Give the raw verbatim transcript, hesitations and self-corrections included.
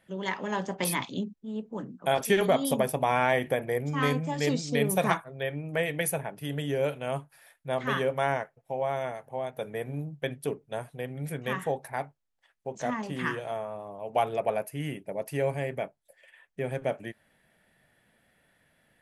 รู้แล้วว่าเราจะไปไหนที่ญี่ปุ่นโออ่าเคเที่ยวแบบสบายๆแต่เน้นใช่เน้นเที่ยวเน้นชิเน้นสถาลๆค่ะนเน้นไม่ไม่สถานที่ไม่เยอะเนาะนะไม่ค่ะเยอะมากเพราะว่าเพราะว่าแต่เน้นเป็นจุดนะเน้นเน้นโฟค่ะกัสโฟกัสใช่ที่ค่ะเอ่อวันละวันละที่แต่ว่าเที่ยวให้แบบเที่ยวให้แบบ